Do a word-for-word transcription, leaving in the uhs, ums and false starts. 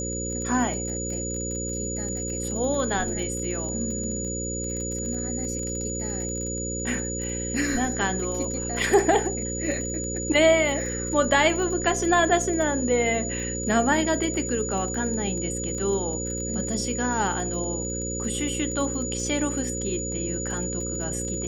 だかられたって聞いたんだけど、はい、そうなんですよ、うんうん、その話聞きたいなんかあの聞きたいねえ、もうだいぶ昔の話なんで名前が出てくるかわかんないんですけど、うん、私があのクシュシュトフ・キシェロフスキーっていう監督が好きで、